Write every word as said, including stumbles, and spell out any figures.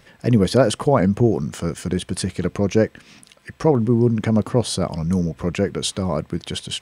Anyway, so that's quite important for, for this particular project. You probably wouldn't come across that on a normal project that started with just a